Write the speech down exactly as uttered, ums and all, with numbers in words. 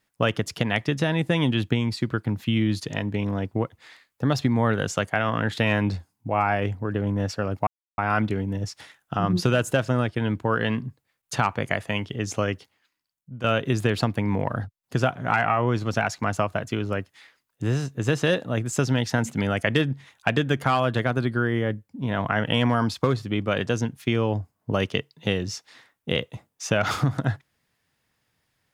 like it's connected to anything, and just being super confused and being like, what, there must be more to this. Like, I don't understand why we're doing this, or like why, why I'm doing this. Um, mm-hmm. So that's definitely like an important topic, I think, is like the, is there something more? Because I, I always was asking myself that too, is like, is this, is this it? Like, this doesn't make sense to me. Like I did, I did the college, I got the degree, I, you know, I am where I'm supposed to be, but it doesn't feel like it is it. So